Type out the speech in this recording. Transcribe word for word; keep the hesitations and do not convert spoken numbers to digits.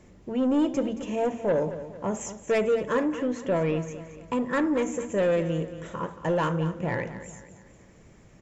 We need to be careful of spreading untrue stories and unnecessarily alarming parents.